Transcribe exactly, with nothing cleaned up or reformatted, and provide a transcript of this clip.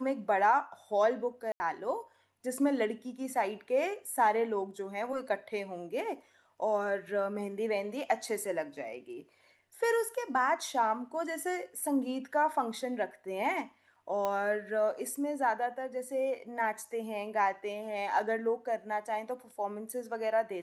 तुम एक बड़ा हॉल बुक करा लो जिसमें लड़की की साइड के सारे लोग जो हैं वो इकट्ठे होंगे और अ, मेहंदी वेहंदी अच्छे से लग जाएगी। फिर उसके बाद शाम को जैसे संगीत का फंक्शन रखते हैं और अ, इसमें ज़्यादातर जैसे नाचते हैं गाते हैं, अगर लोग करना चाहें तो परफॉर्मेंसेस वगैरह देते